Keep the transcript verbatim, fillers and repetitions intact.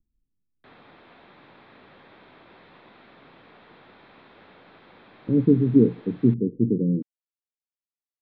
Sí, sí, sí, sí, existe, existe también.